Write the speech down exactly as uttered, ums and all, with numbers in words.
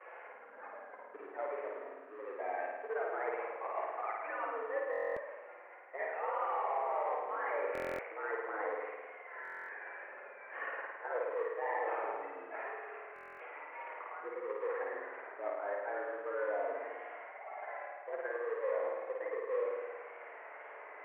Tell me something really bad. Is it a Mike? Oh, no, this is. And, oh, Mike. Mike, Mike. That was really bad. This is a different. No, I, I remember, um, definitely, uh, I think it's a.